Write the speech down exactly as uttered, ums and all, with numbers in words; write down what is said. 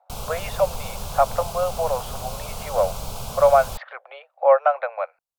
बै समनि साफ्रोमबो बर' सुबुंनि जिउआव रमान स्क्रिप्टनि अर नांदोंमोन।